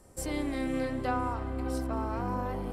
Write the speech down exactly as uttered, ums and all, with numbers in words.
In the dark is fine.